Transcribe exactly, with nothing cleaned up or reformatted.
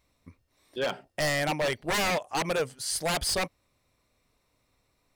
Yeah. And I'm like, well, I'm going to slap some